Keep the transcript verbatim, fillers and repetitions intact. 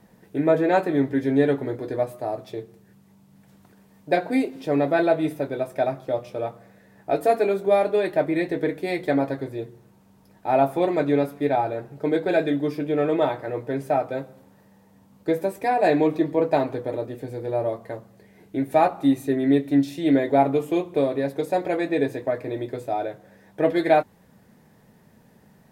Immaginatevi un prigioniero come poteva starci. Da qui c'è una bella vista della scala a chiocciola. Alzate lo sguardo e capirete perché è chiamata così. Ha la forma di una spirale, come quella del guscio di una lumaca, non pensate? Questa scala è molto importante per la difesa della rocca. Infatti, se mi metto in cima e guardo sotto, riesco sempre a vedere se qualche nemico sale, proprio grazie